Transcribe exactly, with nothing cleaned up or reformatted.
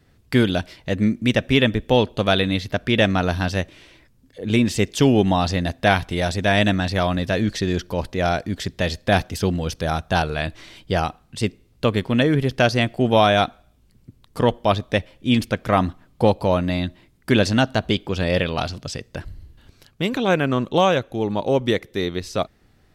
Kyllä, että mitä pidempi polttoväli, niin sitä pidemmällähän se linssi zoomaa sinne tähtiin, ja sitä enemmän siellä on niitä yksityiskohtia yksittäisistä tähtisumuista ja tälleen. Ja sitten toki kun ne yhdistää siihen kuvaa ja kroppaa sitten Instagram-kokoon, niin kyllä se näyttää pikkusen erilaiselta sitten. Minkälainen on laajakulma objektiivissa?